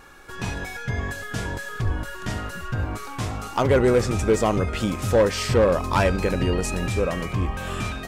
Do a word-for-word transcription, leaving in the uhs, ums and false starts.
I'm gonna be listening to this on repeat for sure. I am gonna be listening to it on repeat.